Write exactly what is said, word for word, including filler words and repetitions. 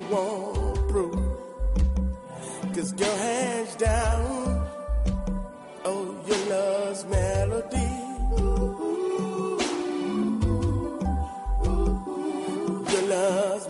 won't prove. Cause girl, hands down, oh, your love's melody. Your love's